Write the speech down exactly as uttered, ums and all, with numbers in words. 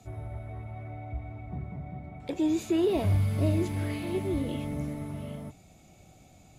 Did you see it? It is pretty.